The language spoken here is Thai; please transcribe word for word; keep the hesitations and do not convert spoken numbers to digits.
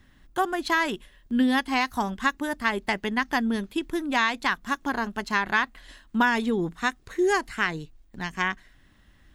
ก็ไม่ใช่เนื้อแท้ของพรรคเพื่อไทยแต่เป็นนักการเมืองที่เพิ่งย้ายจากพรรคพลังประชารัฐมาอยู่พรรคเพื่อไทยนะคะ